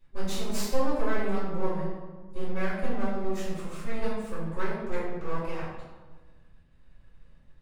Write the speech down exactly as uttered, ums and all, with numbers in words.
When she was still a very young woman, the American Revolution for Freedom from Great Britain broke out.